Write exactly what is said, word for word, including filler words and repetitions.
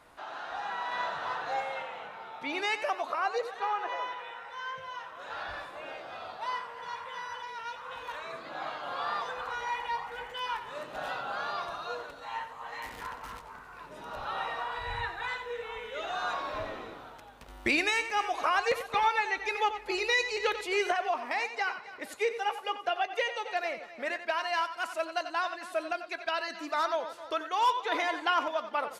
पीने का मुखालिफ कौन है? पीने का मुखालिफ कौन है? लेकिन वो पीने की जो चीज है वो है क्या, इसकी तरफ लोग तवज्जो तो करें। मेरे प्यारे आका सल्लल्लाहु अलैहि वसल्लम के प्यारे दीवानों, तो लोग जो है अल्लाह हू अकबर,